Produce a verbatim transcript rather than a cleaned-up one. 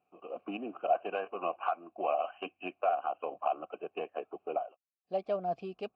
ปีนึงก็อาจจะได้ประมาณพันกว่าเฮกตาร์หาสองพันแล้วก็จะแจกไข่ตุกไปหลายแล้วและเจ้าหน้าที่เก็บ